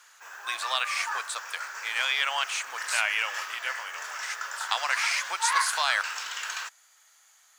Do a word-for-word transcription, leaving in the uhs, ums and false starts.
Leaves a lot of schmutz up there. You know, you don't want schmutz. No, you don't want. You definitely don't want schmutz. I want a schmutzless fire.